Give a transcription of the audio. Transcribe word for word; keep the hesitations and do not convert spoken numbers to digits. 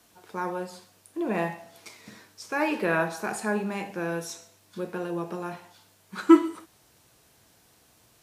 flowers. Anyway, so there you go. So that's how you make those wibbly wobbly.